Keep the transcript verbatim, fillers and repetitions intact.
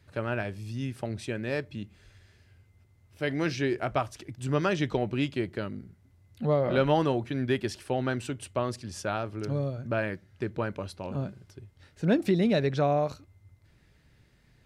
comment la vie fonctionnait. Puis, fait que moi, j'ai, à partir du moment que j'ai compris que comme ouais, ouais. le monde n'a aucune idée qu'est-ce qu'ils font, même ceux que tu penses qu'ils savent, là, ouais, ouais. ben, t'es pas imposteur. Ouais. C'est le même feeling avec genre